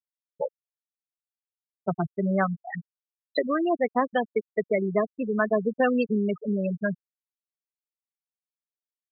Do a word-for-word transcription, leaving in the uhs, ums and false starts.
Fascynujące. Szczególnie, że każda z tych specjalizacji wymaga zupełnie innych umiejętności.